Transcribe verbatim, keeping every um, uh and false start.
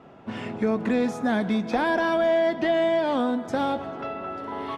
Your grace na the jar away day on top.